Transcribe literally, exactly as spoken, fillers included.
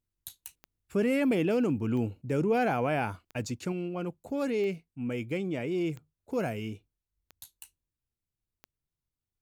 Fure mai launin bulu da ruwan rawaya a jikin wani kore mai ganyaye koraye.